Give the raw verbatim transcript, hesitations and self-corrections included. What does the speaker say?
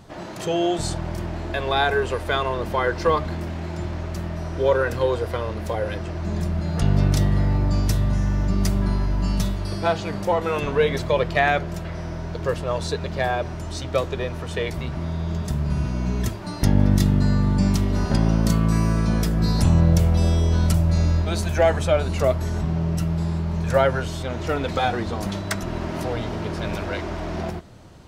Tools and ladders are found on the fire truck. Water and hose are found on the fire engine. The passenger compartment on the rig is called a cab. The personnel sit in the cab, seat belted in for safety. This is the driver's side of the truck. The driver's going to turn the batteries on before he even gets in the rig.